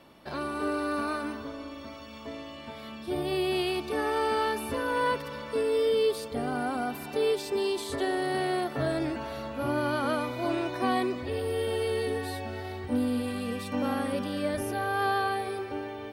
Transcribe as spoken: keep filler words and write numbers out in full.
Jeder sagt, ich darf dich nicht stören. Warum kann ich nicht bei dir sein?